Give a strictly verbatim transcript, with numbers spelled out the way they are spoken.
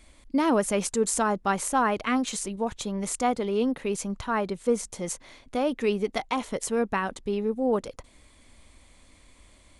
Now, as they stood side by side, anxiously watching the steadily increasing tide of visitors, they agreed that their efforts were about to be rewarded.